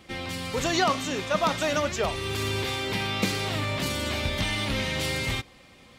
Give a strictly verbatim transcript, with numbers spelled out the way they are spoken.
我就幼稚，才把你追那么久。